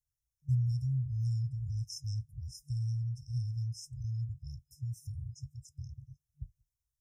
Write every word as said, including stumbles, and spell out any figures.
Another wild white snake was found eating slime about two-thirds of its body.